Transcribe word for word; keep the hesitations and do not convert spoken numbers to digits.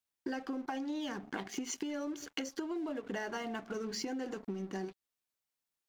La compañía Praxis Films estuvo involucrada en la producción del documental.